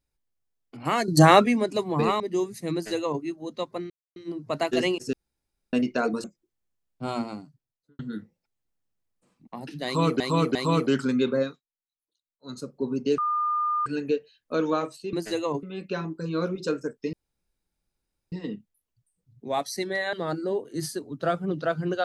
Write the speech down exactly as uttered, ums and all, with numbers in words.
हाँ, जहाँ भी मतलब वहाँ जो भी फेमस जगह होगी वो तो अपन पता करेंगे। जैसे नैनीताल बस। हाँ हाँ। हम्म। वहाँ तो जाएंगे हाँ हाँ हाँ, देख लेंगे भाई, उन सबको भी देख लेंगे। और वापसी में जगह होगी में क्या हम कहीं और भी चल सकते हैं? वापसी में यार मान लो इस उत्तराखंड उत्तराखंड का